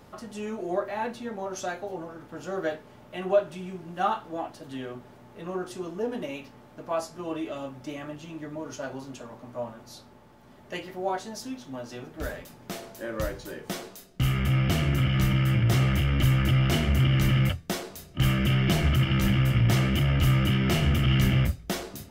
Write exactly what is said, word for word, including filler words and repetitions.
to do or add to your motorcycle in order to preserve it, and what do you not want to do in order to eliminate the possibility of damaging your motorcycle's internal components. Thank you for watching this week's Wednesday with Greg. And ride safe.